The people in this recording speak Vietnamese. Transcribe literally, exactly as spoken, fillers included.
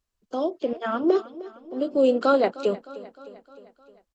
tốt trong nhóm á. Không biết Nguyên có gặp chưa?